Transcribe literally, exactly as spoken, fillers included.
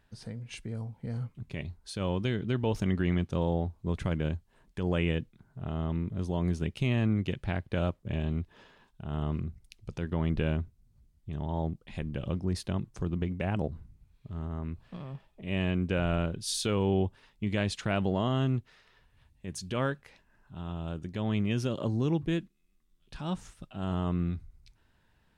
The same spiel, yeah. Okay, so they're they're both in agreement. They'll they'll try to delay it um, as long as they can, get packed up, and um, but they're going to, you know, all head to Ugly Stump for the big battle. Um, huh. And uh, so you guys travel on. It's dark. Uh, the going is a, a little bit tough. Um,